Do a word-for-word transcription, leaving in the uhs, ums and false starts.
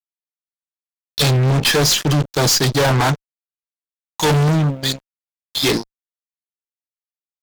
En muchas frutas se llama comúnmente piel.